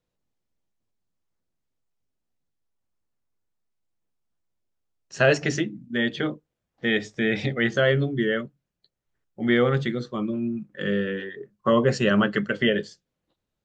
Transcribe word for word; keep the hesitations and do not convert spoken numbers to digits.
¿Sabes que sí? De hecho, este, hoy estaba viendo un video, un video de unos chicos jugando un eh, juego que se llama ¿Qué prefieres?